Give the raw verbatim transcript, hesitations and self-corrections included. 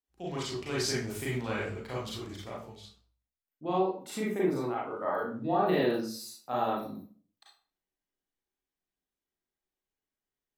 almost replacing the theme layer that comes with these platforms? Well, two things in that regard. One is um,